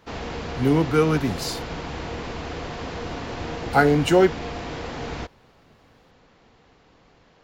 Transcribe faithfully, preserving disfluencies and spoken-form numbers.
new abilities. I enjoy